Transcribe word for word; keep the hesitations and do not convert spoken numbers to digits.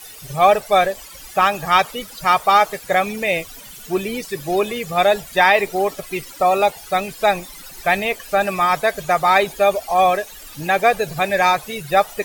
घर पर सांघातिक छापाक क्रम मे पुलिस गोली भरल चारि गोट पिस्तौलक संग संग कनेक सन मादक दबाई सब आओर नगद धनराशि जब्त